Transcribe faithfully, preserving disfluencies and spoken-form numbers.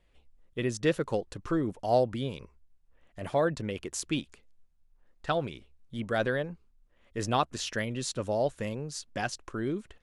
It is difficult to prove all being, and hard to make it speak. Tell me, ye brethren, is not the strangest of all things best proved?